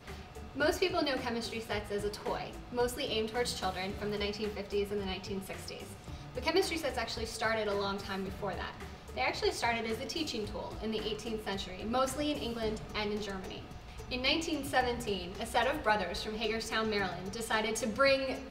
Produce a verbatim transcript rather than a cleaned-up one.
Most people know chemistry sets as a toy, mostly aimed towards children from the nineteen fifties and the nineteen sixties. But chemistry sets actually started a long time before that. They actually started as a teaching tool in the eighteenth century, mostly in England and in Germany. In nineteen seventeen, a set of brothers from Hagerstown, Maryland decided to bring